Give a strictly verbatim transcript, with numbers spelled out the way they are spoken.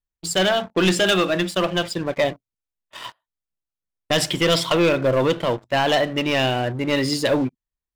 سنة كل سنة ببقى نفسي اروح نفس المكان. ناس كتير اصحابي جربتها وبتاع، لا الدنيا الدنيا لذيذة قوي.